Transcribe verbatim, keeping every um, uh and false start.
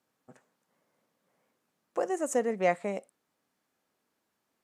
Puedes hacer el viaje